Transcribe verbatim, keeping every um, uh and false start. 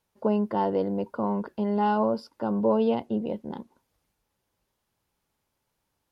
cuenca del Mekong en Laos, Camboya y Vietnam.